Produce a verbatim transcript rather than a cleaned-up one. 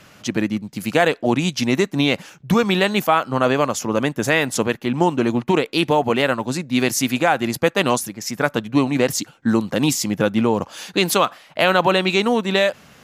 per identificare origini ed etnie due millenni fa non avevano assolutamente senso, perché il mondo, le culture e i popoli erano così diversificati rispetto ai nostri che si tratta di due universi lontanissimi tra di loro. Quindi insomma è una polemica inutile?